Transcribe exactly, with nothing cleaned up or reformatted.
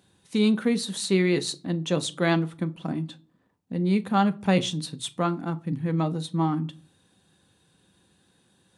The increase of serious and just ground of complaint. A new kind of patience had sprung up in her mother's mind.